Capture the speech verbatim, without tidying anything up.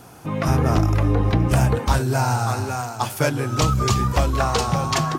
Allah, Allah, I fell in love with it, Allah.